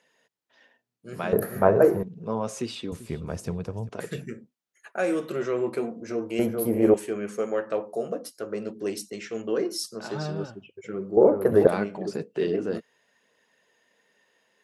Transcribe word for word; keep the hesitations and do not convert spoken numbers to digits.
Mas Uhum. mas assim, Aí não assisti o filme, mas tenho muita vontade. aí outro jogo que eu joguei que virou filme foi Mortal Kombat, também no PlayStation dois, não sei se você Ah, já jogou, que daí já, também com virou filme. certeza.